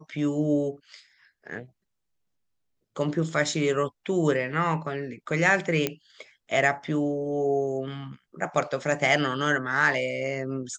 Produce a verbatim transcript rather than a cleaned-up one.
più, eh, con più facili rotture, no? Con, con gli altri era più un rapporto fraterno, normale, mm,